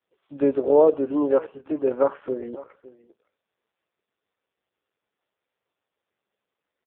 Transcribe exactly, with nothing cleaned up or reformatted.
de droit de l'université de Varsovie.